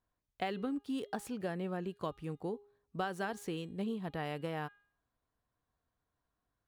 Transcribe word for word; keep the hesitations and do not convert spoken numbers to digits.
Album کی اصل گانے والی کاپیوں کو بازار سے نہیں ہٹایا گیا۔